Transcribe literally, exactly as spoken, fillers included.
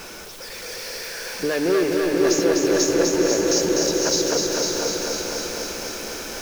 La neve, la